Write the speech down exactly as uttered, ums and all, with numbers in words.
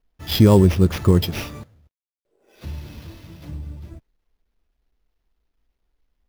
She always looks gorgeous.